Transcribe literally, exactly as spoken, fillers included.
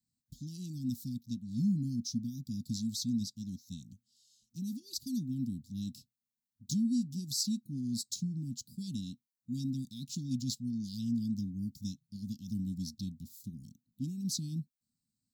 playing on the fact that you know Chewbacca because you've seen this other thing. And I've always kind of wondered, like, do we give sequels too much credit when they're actually just relying on the work that all the other movies did before it? You know what I'm saying?